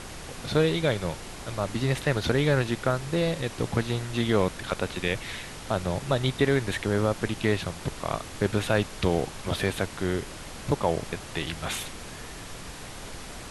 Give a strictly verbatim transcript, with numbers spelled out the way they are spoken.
それ以外の、まあ、ビジネスタイム、それ以外の時間で、えっと、個人事業って形で、あの、まあ、似てるんですけど、ウェブアプリケーションとか、ウェブサイトの制作とかをやっています。